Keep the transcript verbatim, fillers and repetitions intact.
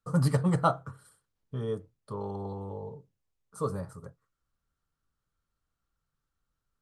時間がえーっと、そうですね、そうですね。